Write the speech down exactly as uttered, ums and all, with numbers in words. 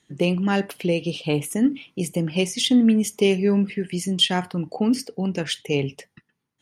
Denkmalpflege Hessen ist dem Hessischen Ministerium für Wissenschaft und Kunst unterstellt.